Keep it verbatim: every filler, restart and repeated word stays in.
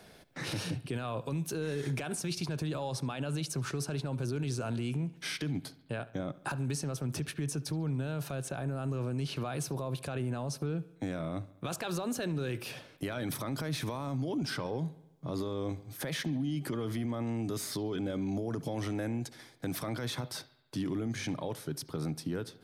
Genau. Und äh, ganz wichtig natürlich auch aus meiner Sicht, zum Schluss hatte ich noch ein persönliches Anliegen. Stimmt. Ja. ja. Hat ein bisschen was mit dem Tippspiel zu tun, ne? Falls der eine oder andere nicht weiß, worauf ich gerade hinaus will. Ja. Was gab es sonst, Hendrik? Ja, in Frankreich war Modenschau. Also Fashion Week oder wie man das so in der Modebranche nennt. Denn Frankreich hat die olympischen Outfits präsentiert.